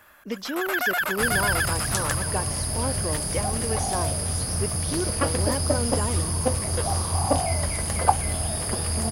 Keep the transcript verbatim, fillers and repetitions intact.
The jewelers at Blue Nile dot com have got sparkle down to a science with beautiful lab-grown diamonds.